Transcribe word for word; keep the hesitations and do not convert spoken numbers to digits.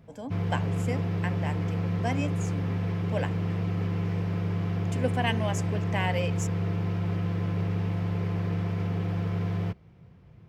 moto, valzer, andante con variazioni polacche. Ce lo faranno ascoltare